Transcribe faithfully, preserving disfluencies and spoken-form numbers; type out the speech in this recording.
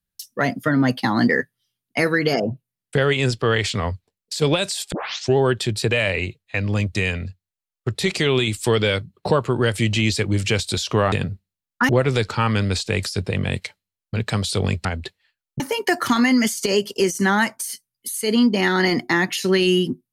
right in front of my calendar every day. Very inspirational. So let's fast forward to today and LinkedIn, particularly for the corporate refugees that we've just described. In. I, what are the common mistakes that they make when it comes to LinkedIn? I think the common mistake is not sitting down and actually